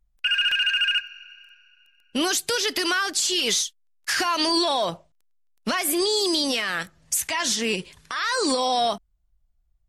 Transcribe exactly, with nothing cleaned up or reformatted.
Ну что же ты молчишь, хамло? Возьми меня, скажи «Алло».